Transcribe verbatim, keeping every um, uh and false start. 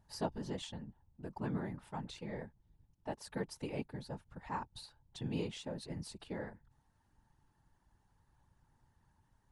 supposition, the glimmering frontier that skirts the acres of perhaps, to me shows insecure.